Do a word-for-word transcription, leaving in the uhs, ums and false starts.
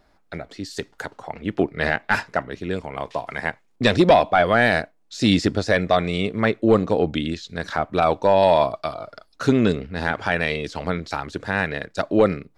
อันดับที่สิบครับของญี่ปุ่นนะฮะอ่ะกลับไปที่เรื่องของเราต่อนะฮะอย่างที่บอกไปว่า สี่สิบเปอร์เซ็นต์ ตอนนี้ไม่อ้วนก็ obese นะครับแล้วก็เอ่อครึ่งหนึ่งนะฮะภายในสองพันสามสิบห้าเนี่ยจะอ้วน